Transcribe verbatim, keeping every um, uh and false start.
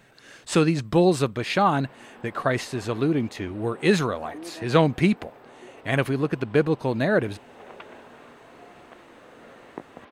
So these bulls of Bashan that Christ is alluding to were Israelites, his own people. And if we look at the biblical narratives,